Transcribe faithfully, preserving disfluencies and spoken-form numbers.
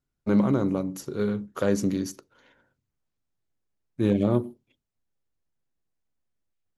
in einem anderen Land äh, reisen gehst. Ja,